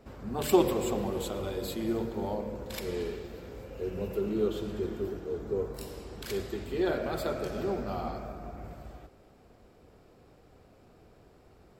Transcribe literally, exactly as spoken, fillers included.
Nosotros somos los agradecidos con eh, el Montevideo City Tour, doctor, este, que además ha tenido una